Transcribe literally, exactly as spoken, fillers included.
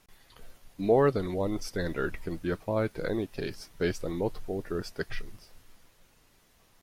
More than one standard can be applied to any case based on multiple jurisdictions.